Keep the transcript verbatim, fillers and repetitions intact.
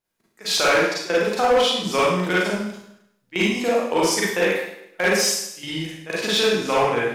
Gestalt der litauischen Sonnengöttin weniger ausgeprägt als die lettische Saule.